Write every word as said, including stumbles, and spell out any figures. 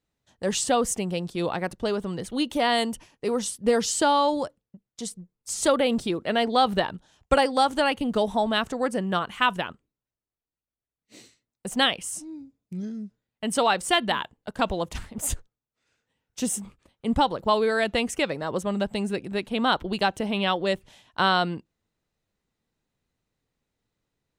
They're so stinking cute. I got to play with them this weekend. They were, they're so, just so dang cute. And I love them. But I love that I can go home afterwards and not have them. It's nice. Mm. And so I've said that a couple of times. Just in public while we were at Thanksgiving. That was one of the things that, that came up. We got to hang out with um,